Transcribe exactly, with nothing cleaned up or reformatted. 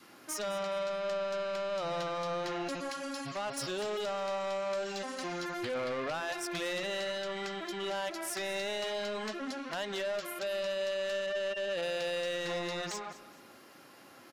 sun for too long. Your eyes gleam like tin, and your face